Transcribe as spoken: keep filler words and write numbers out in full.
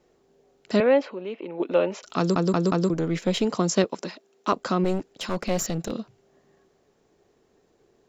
Parents who live in Woodlands are looking look, look, look to the refreshing concept of the upcoming childcare centre.